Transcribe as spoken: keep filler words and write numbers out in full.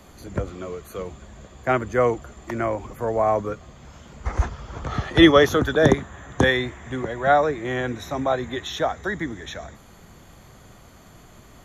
because it doesn't know it. So kind of a joke, you know, for a while. But anyway, so today they do a rally and somebody gets shot. Three people get shot.